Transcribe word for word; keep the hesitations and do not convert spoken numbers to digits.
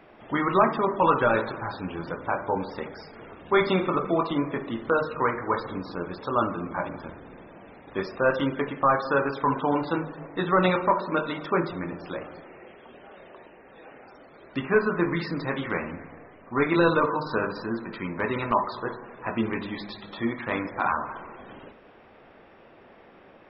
We would like to apologise to passengers at platform six, waiting for the fourteen fifty First Great Western service to London Paddington. This thirteen fifty-five service from Taunton is running approximately twenty minutes late. Because of the recent heavy rain, regular local services between Reading and Oxford have been reduced to two trains per hour.